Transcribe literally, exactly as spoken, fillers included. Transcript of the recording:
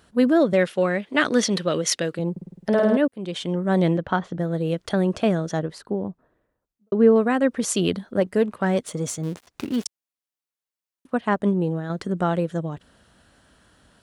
We will, therefore, not listen to what was spoken, and on no condition run in the possibility of telling tales out of school. But we will rather proceed, like good quiet citizens, to eat what happened meanwhile to the body of the watch.